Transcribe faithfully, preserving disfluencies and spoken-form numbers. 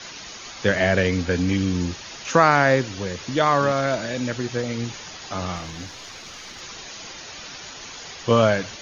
they're adding the new tribe with Yara and everything. Um, but